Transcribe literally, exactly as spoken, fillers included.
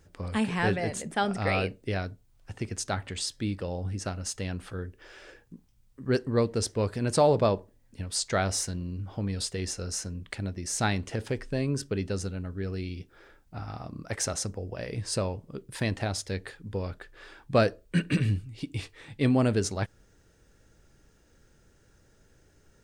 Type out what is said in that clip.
book. I haven't. It, it sounds great. Uh, yeah, I think it's Doctor Spiegel. He's out of Stanford. R- wrote this book, and it's all about, you know, stress and homeostasis and kind of these scientific things, but he does it in a really um, accessible way. So fantastic book. But he, in one of his lectures,